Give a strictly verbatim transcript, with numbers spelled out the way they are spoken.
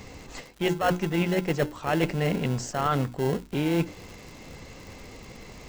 ये इस बात की दलील है कि जब खालिक ने इंसान को एक